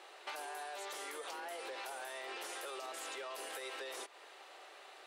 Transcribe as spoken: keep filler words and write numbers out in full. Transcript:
Past you hide behind, lost your faith in